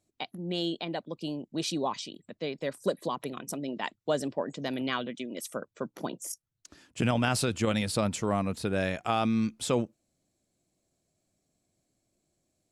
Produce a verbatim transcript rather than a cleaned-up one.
may end up looking wishy-washy, that they, they're flip-flopping on something that was important to them, and now they're doing this for, for points. Janelle Massa joining us on Toronto today. Um, so